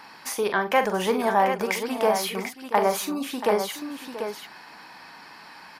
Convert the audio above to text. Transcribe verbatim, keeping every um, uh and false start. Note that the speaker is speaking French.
C'est un cadre général d'explication à la signification.